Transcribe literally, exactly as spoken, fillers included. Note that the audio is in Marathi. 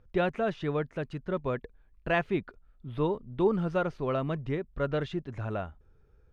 त्याचा शेवटचा चित्रपट ट्रॅफिक, जो दोन हजार सोळा मध्ये प्रदर्शित झाला.